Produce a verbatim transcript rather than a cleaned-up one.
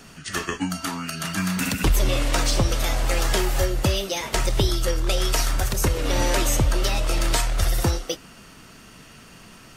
You got that Uber Eats. To get much from the category boo boo bin, yeah, it's a bee who made. What's my soul? I'm getting